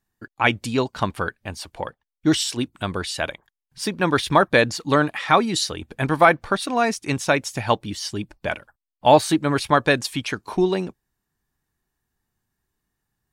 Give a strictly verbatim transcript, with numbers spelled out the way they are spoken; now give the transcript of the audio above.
ideal comfort and support, your Sleep Number setting. Sleep Number smart beds learn how you sleep and provide personalized insights to help you sleep better. All Sleep Number smart beds feature cooling,